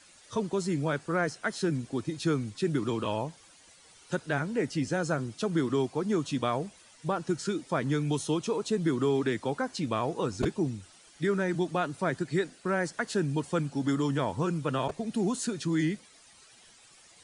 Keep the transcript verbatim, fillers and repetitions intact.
Không có gì ngoài price action của thị trường trên biểu đồ đó. Thật đáng để chỉ ra rằng trong biểu đồ có nhiều chỉ báo, bạn thực sự phải nhường một số chỗ trên biểu đồ để có các chỉ báo ở dưới cùng. Điều này buộc bạn phải thực hiện price action một phần của biểu đồ nhỏ hơn và nó cũng thu hút sự chú ý